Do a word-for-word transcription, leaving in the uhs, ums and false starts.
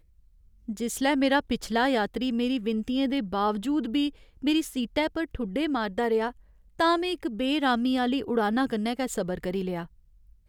जिसलै मेरा पिछला यात्री मेरी विनतियें दे बावजूद बी मेरी सीटै पर ठुड्डे मारदा रेहा तां में इक बेरामी आह्‌ली उड़ाना कन्नै गै सबर करी लेआ।